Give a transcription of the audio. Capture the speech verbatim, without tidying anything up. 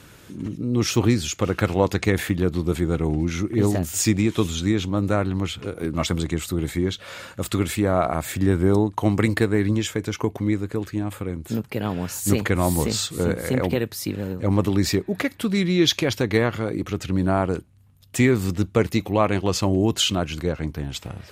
nos sorrisos para Carlota, que é a filha do David Araújo. Ele Exato. decidia todos os dias mandar-lhe umas... Nós temos aqui as fotografias. A fotografia à, à filha dele com brincadeirinhas feitas com a comida que ele tinha à frente. No pequeno almoço. No sim, pequeno almoço. Sim, sim, é, sempre é, que era possível. É uma delícia. O que é que tu dirias que esta guerra, e para terminar, teve de particular em relação a outros cenários de guerra em que tem estado?